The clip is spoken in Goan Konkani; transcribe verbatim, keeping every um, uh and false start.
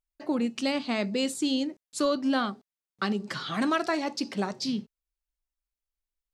कुडींतलें हें बेसीन चोदलां आनी घाण मारता ह्या चिखलाची.